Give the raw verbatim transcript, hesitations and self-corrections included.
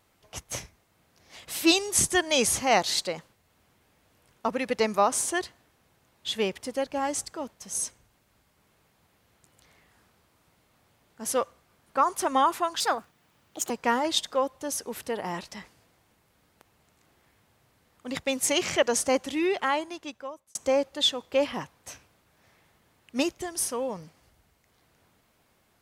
Finsternis herrschte. Aber über dem Wasser schwebte der Geist Gottes. Also ganz am Anfang schon ist der Geist Gottes auf der Erde. Und ich bin sicher, dass der dreieinige Gott dort schon gegeben hat. Mit dem Sohn.